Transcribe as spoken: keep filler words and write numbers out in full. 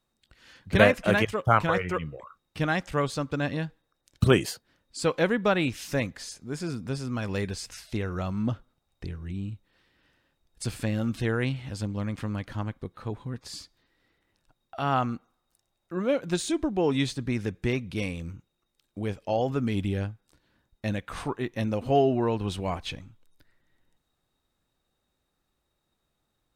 Can I can I throw can I throw, can I throw something at you? Please. So everybody thinks this is this is my latest theorem theory. It's a fan theory, as I'm learning from my comic book cohorts. Um, remember the Super Bowl used to be the big game with all the media, and a cr and the whole world was watching.